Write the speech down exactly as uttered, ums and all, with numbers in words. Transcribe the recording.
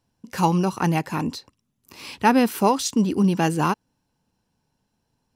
kaum noch anerkannt. Dabei forschten die Universal